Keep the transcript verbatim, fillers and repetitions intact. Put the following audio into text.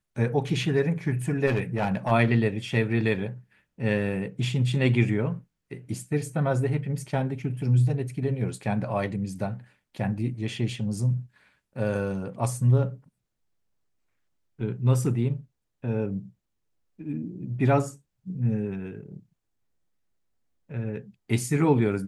e, o kişilerin kültürleri yani aileleri, çevreleri e, işin içine giriyor. E, ister istemez de hepimiz kendi kültürümüzden etkileniyoruz. Kendi ailemizden, kendi yaşayışımızın e, aslında e, nasıl diyeyim e, e, biraz e, e, esiri oluyoruz.